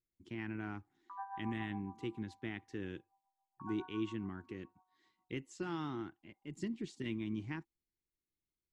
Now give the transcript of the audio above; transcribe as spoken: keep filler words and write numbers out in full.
Canada, and then taking us back to the Asian market. It's uh, it's interesting, and you have